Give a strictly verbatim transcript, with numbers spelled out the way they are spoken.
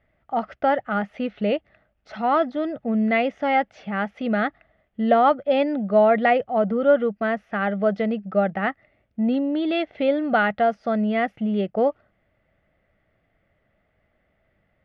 अख्तर आसिफले छ जुन उन्नाइस सय छयासीमा लभ एन्ड गडलाई अधुरो रूपमा सार्वजनिक गर्दा निम्मीले फिल्मबाट सन्यास लिएको